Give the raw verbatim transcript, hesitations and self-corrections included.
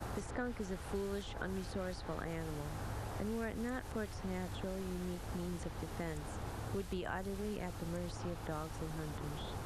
The skunk is a foolish, unresourceful animal, and were it not for its natural, unique means of defense, would be utterly at the mercy of dogs and hunters.